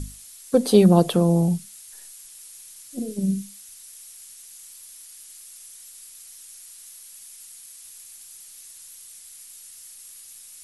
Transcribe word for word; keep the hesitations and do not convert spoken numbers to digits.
그치, 맞아. 음,